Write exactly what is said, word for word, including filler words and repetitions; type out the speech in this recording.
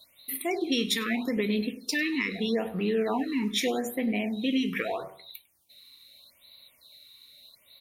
Then he joined the Benedictine Abbey of Beuron and chose the name Willibrord.